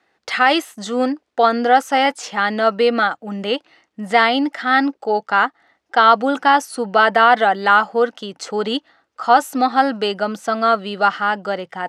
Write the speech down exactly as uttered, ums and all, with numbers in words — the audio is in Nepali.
अट्ठाइस जुन पन्ध्र सय छयानब्बेमा उनले जाइन खान कोका, काबुलका सुब्बादार र लाहोरकी छोरी खसमहल बेगमसँग विवाह गरेका